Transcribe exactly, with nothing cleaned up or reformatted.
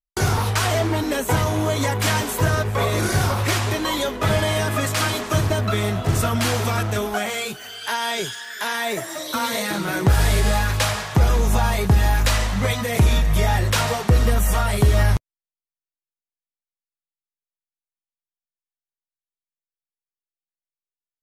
I am in the zone where you can't stop it. Hitting in your body, I feel strength for the bin. So move out the way. I, I, I am a rider, provider. Bring the heat, girl, I will bring the fire.